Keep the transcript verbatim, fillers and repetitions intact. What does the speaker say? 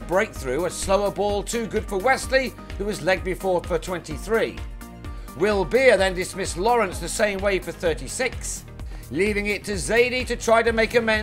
Breakthrough, a slower ball too good for Wesley, who was legged before for twenty-three. Will Beer then dismissed Lawrence the same way for thirty-six, leaving it to Zadie to try to make amends